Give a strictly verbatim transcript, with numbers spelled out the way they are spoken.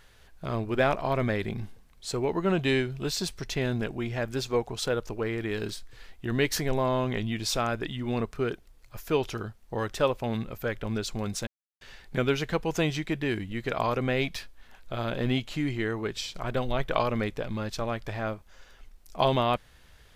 uh, without automating. So what we're going to do, let's just pretend that we have this vocal set up the way it is. You're mixing along and you decide that you want to put a filter or a telephone effect on this one sound. Now there's a couple things you could do. You could automate uh, an E Q here, which I don't like to automate that much. I like to have all my